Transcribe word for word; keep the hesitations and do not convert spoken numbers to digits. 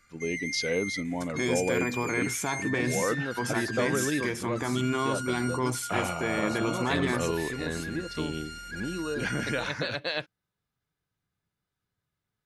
the league in saves and won a este, recorrer sack best o sack best, que son caminos blancos este, uh, de los mayas.